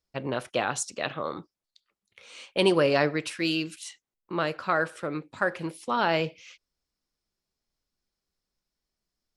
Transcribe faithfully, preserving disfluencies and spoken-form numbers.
had enough gas to get home. Anyway, I retrieved my car from Park and Fly